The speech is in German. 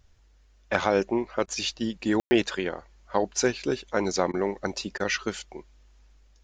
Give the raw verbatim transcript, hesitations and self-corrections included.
Erhalten hat sich die "Geometria", hauptsächlich eine Sammlung antiker Schriften.